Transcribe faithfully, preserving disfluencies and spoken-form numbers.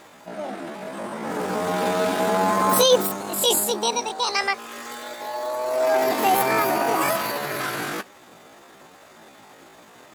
She, she, she did it again. I'm a...